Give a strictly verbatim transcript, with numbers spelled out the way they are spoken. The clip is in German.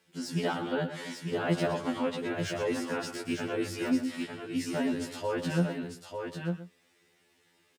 Das ist wieder andere, vielleicht ja auch mein heutiger Gesprächsgast, die analysieren. Israel ist heute, ist heute